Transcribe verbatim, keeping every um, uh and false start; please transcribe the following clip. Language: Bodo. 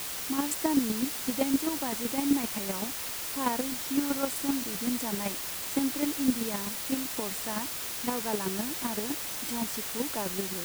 मार्च दाननि जिदाइनजौ बाजिदाइन मायथाइयाव सार हिउ र'सजों दैदेनजानाय सेन्ट्रेल इन्डिया फिल्ड फर्सआ दावगालाङो आरो झान्सीखौ गाग्लोबो।